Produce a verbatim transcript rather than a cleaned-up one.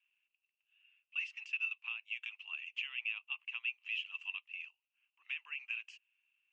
Please consider the part you can play during our upcoming Visionathon appeal, remembering that it's